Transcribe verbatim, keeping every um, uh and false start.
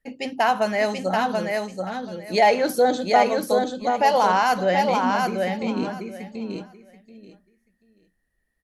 Ele pintava, né, os pintava, anjos, né, os anjos. E aí os anjos estavam todos pelados, é, pelado, é, disse que